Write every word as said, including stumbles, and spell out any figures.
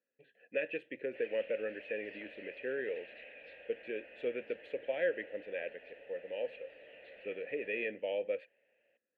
not just because they want better understanding of the use of materials, but to, so that the supplier becomes an advocate for them also. So that, hey, they involve us